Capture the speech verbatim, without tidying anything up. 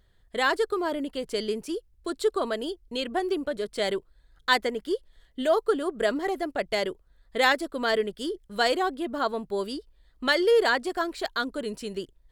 రాజకుమారునికే చెల్లించి, పుచ్చుకొమని నిర్బంధింపజొచ్చారు. అతనికి, లోకులు బ్రహ్మరథం పట్టారు. రాజకుమారునికి, వైరాగ్యభావం పోయి, మళ్లీ రాజ్యకాంక్ష అంకురించింది.